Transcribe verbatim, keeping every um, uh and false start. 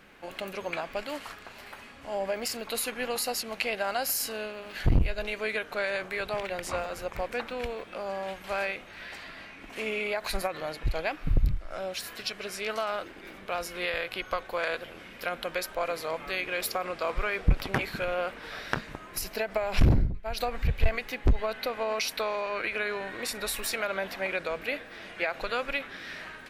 u tom drugom napadu. Ovaj, mislim da to sve bilo sasvim ok danas. Jedan nivo igre koji je bio dovoljan za, za pobedu. Ovaj, i jako sam zadovoljna zbog toga. Što se tiče Brazila, Brazil je ekipa koja je trenutno bez poraza ovde, igraju stvarno dobro i protiv njih se treba baš dobro pripremiti, pogotovo što igraju, mislim da su u svim elementima igre dobri, jako dobri.